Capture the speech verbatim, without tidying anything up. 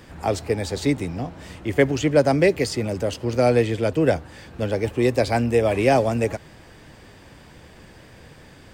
als que necessitin, no? I fer possible també que si en el transcurs de la legislatura doncs aquests projectes han de variar o han de